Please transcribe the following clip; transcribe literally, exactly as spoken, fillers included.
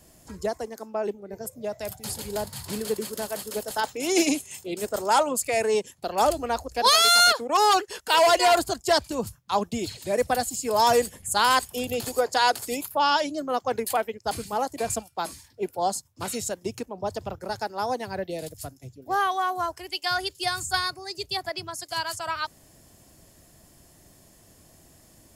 senjatanya kembali menggunakan senjata M tujuh sembilan. Ini udah digunakan juga, tetapi ini terlalu scary, terlalu menakutkan kali sampai turun. Kawannya harus terjatuh. Audi daripada sisi lain saat ini juga cantik Pak ingin melakukan reviving tapi malah tidak sempat. EVOS masih sedikit membaca pergerakan lawan yang ada di area depan. Teh Julia. Wow wow wow, critical hit yang sangat legit ya tadi masuk ke arah seorang